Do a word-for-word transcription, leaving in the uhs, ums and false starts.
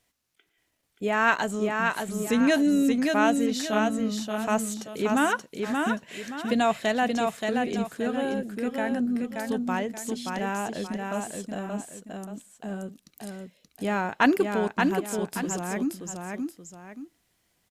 Ja, also, ja, also singen, singen quasi, quasi schon fast, fast immer. immer. Ich bin auch relativ, bin auch relativ in Chöre in Chöre gegangen, gegangen, sobald sich da irgendwas äh, äh, äh, ja, angeboten, ja, angeboten hat, sozusagen. sozusagen.